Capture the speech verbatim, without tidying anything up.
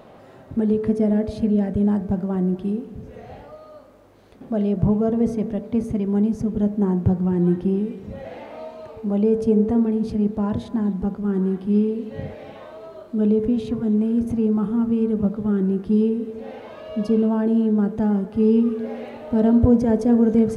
बोले खजराट श्री आदिनाथ भगवान की, बोले भूगर्भ से प्रकटित श्री मुनि सुब्रतनाथ भगवान की, बोले चिंतामणि श्री पार्शनाथ भगवान की, बोले विश्ववन्नी श्री महावीर भगवान की, जिनवाणी माता की, परम पूज्य आचार्य गुरुदेव